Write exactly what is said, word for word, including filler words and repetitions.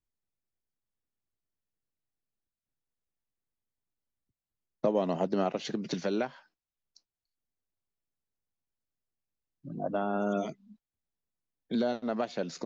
طبعا، وحد ما يعرفش كلمة الفلاح. انا لا، انا بعشق الاسكندريه